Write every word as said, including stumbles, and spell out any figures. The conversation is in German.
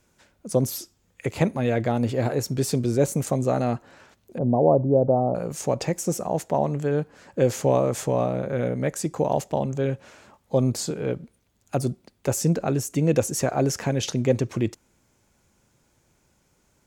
Sonst erkennt man ja gar nicht. Er ist ein bisschen besessen von seiner Mauer, die er da vor Texas aufbauen will, äh, vor, vor äh, Mexiko aufbauen will. Und äh, also das sind alles Dinge, das ist ja alles keine stringente Politik.